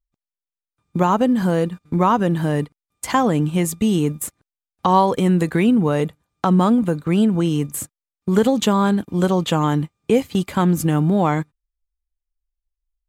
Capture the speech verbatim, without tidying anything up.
Robin Hood, Robin Hood, telling his beads, all in the greenwood, among the green weeds. Little John, Little John, if he comes no more,